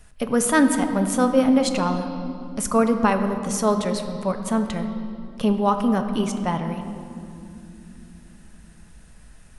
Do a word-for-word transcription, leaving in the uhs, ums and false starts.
It was sunset when Sylvia and Estrella, escorted by one of the soldiers from Fort Sumter, came walking up East Battery.